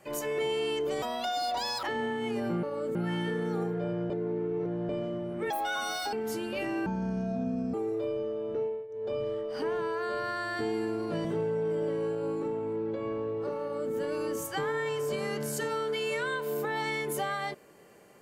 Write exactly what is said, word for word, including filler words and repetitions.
to me that I will respond to you. I will. All those lies you told your friends, I